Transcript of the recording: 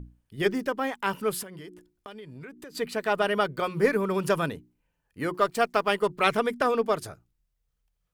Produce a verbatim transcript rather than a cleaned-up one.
यदि तपाईँ आफ्नो सङ्गीत अनि नृत्य शिक्षाका बारेमा गम्भीर हुनुहुन्छ भने यो कक्षा तपाईँको प्राथमिकता हुनुपर्छ।